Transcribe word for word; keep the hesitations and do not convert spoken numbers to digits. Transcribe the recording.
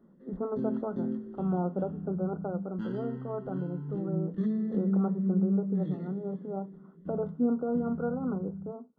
hice muchas cosas, como ser asistente de mercado para un periódico, también estuve eh, como asistente de investigación en la universidad, pero siempre había un problema, y es que